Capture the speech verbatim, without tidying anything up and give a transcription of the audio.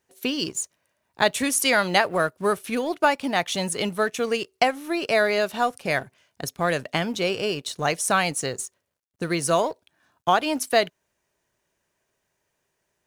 fees. At Truth Serum Network, we're fueled by connections in virtually every area of healthcare as part of M J H Life Sciences. The result? Audience-fed